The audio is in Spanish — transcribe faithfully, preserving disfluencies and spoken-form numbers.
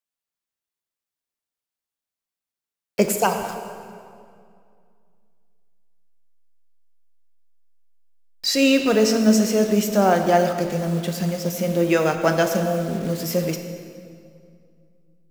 Exacto. Sí, por eso no sé si has visto a ya los que tienen muchos años haciendo yoga, cuando hacen un no sé si has visto